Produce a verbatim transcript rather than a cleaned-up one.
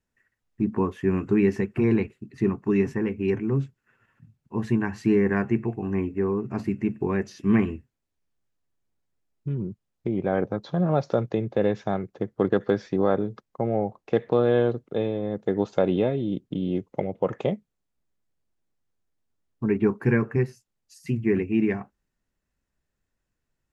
Tipo, si uno tuviese que elegir, si uno pudiese elegirlos, o si naciera tipo con ellos, así tipo X-Men. Mm, Y la verdad suena bastante interesante porque pues igual como qué poder eh, te gustaría y, y como por qué. Pero yo creo que es- si yo elegiría